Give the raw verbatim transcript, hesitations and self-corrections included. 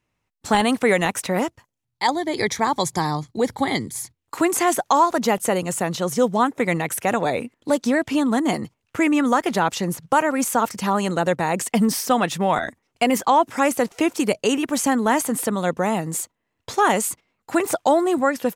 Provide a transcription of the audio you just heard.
Planning for your next trip? Elevate your travel style with Quince. Quince has all the jet-setting essentials you'll want for your next getaway, like European linen, premium luggage options, buttery soft Italian leather bags, and so much more. And is all priced at fifty to eighty percent less than similar brands. Plus, Quince only works with